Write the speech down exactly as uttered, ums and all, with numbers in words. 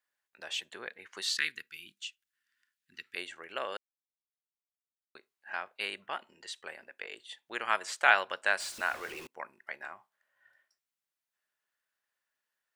And that should do it. If we save the page and the page reloads, we have a button display on the page. We don't have a style, but that's not really important right now.